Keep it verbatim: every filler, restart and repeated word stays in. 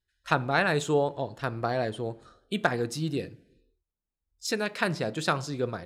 坦白来说哦，坦白来说一百个基点现在看起来就像是一个买